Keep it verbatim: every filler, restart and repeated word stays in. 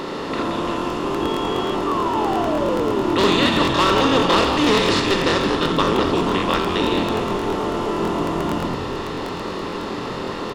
तो ये जो कानून भारतीय है इसके तहत मुकदमा होना कोई बड़ी बात नहीं है।